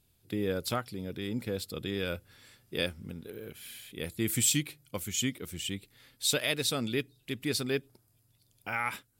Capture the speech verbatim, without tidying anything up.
Det er tacklinger, det er indkast, og det er, ja, men, øh, ja, det er fysik og fysik og fysik. Så er det sådan lidt, det bliver sådan lidt, ah,